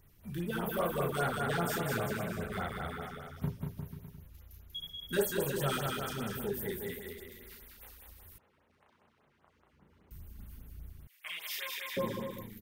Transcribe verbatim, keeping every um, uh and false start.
dünyalarda yaşayanlar Let's go to John twenty-four fifty.